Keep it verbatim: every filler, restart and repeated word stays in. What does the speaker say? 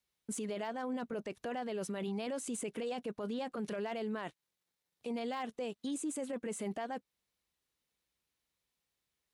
considerada una protectora de los marineros y se creía que podía controlar el mar. En el arte, Isis es representada